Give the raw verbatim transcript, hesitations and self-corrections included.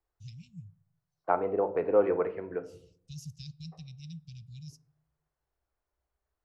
También tenemos petróleo, por ejemplo. Entonces te das cuenta que tienen para poder...